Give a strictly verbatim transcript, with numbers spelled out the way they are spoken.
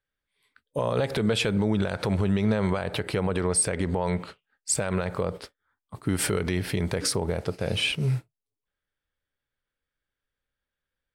A legtöbb esetben úgy látom, hogy még nem váltja ki a magyarországi bank számlákat a külföldi fintech szolgáltatás.